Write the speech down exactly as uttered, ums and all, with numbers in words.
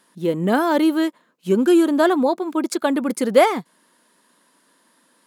என்ன அறிவு, எங்க இருந்தாலும் மோப்பம் பிடிச்சு கண்டுபிடிச்சிருதே.